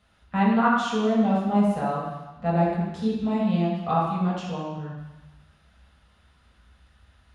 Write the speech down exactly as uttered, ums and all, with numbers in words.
I'm not sure enough myself that I could keep my hands off you much longer.